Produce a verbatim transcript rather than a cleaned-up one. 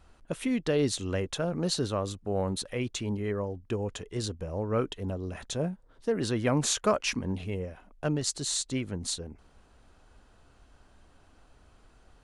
A few days later, Missus Osborne's eighteen-year-old daughter Isabel wrote in a letter, "There is a young Scotchman here, a Mister Stevenson."